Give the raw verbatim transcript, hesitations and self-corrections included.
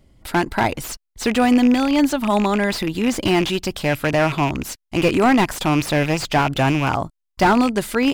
upfront price. So join the millions of homeowners who use Angie to care for their homes and get your next home service job done well. Download the free